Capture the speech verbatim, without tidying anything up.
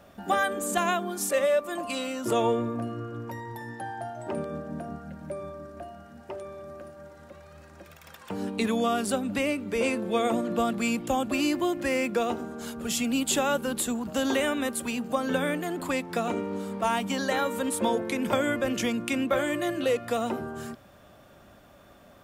Once I was seven years old. It was a big, big world, but we thought we were bigger, pushing each other to the limits. We were learning quicker. By eleven, smoking herb and drinking burning liquor.